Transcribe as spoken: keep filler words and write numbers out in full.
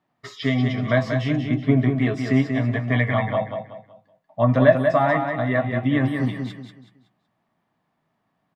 exchange messaging between the P L C and the Telegram bot. On the left side, I have the V L C.